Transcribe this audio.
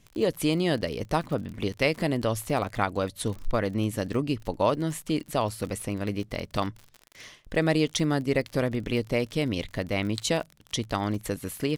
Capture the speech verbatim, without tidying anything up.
i ocijenio da je takva biblioteka nedostajala Kragujevcu, pored niza drugih pogodnosti za osobe sa invaliditetom. Prema riječima direktora biblioteke Mirka Demića, čitaonica za slijepe